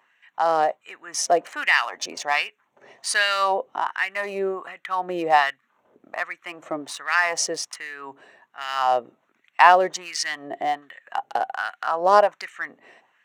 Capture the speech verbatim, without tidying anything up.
uh, it was like food allergies, right? So uh, I know you had told me you had everything from psoriasis to uh, allergies and, and a, a, a lot of different